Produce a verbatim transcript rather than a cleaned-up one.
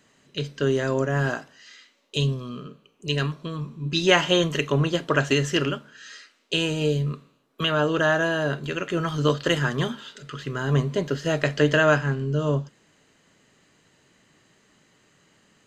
Estoy ahora en, digamos, un viaje, entre comillas, por así decirlo. Eh, Me va a durar, eh, yo creo que unos dos tres años aproximadamente. Entonces acá estoy trabajando.